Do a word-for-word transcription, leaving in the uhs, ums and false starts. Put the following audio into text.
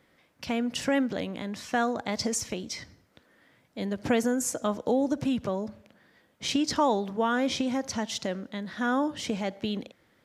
came trembling and fell at his feet. In the presence of all the people, she told why she had touched him and how she had been